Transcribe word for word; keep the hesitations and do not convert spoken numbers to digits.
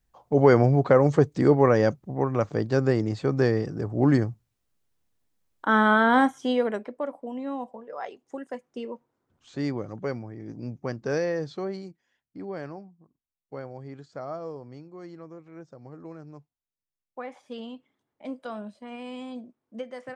O podemos buscar un festivo por allá por las fechas de inicios de, de julio. Ah, sí, yo creo que por junio o julio hay full festivo. Sí, bueno, podemos ir un puente de eso y, y bueno, podemos ir sábado, domingo y nosotros regresamos el lunes, ¿no? Pues sí, entonces, desde ese